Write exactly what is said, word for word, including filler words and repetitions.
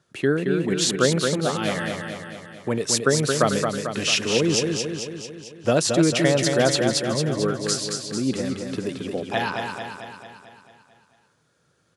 Purity, Purity which springs, springs from the iron, iron. When it when springs, springs from it, from it destroys it. it. Thus do a transgressor's own works lead him to the evil path.